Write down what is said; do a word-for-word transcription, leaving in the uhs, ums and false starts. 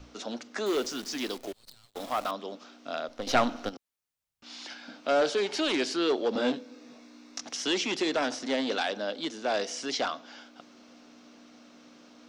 从各自自己的国家文化当中，呃，本乡本，呃，所以这也是我们持续这一段时间以来呢，一直在思想。